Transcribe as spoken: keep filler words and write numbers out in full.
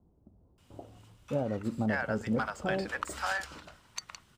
Ja, da sieht man ja, das, da sieht man das alte Netzteil.